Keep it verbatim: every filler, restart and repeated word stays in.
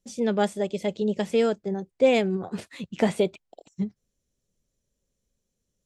私のバスだけ先に行かせようってなって、もう行かせて。